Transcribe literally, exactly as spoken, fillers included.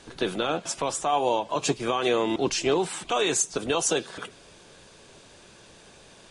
Aktywne, sprostało oczekiwaniom uczniów. To jest wniosek,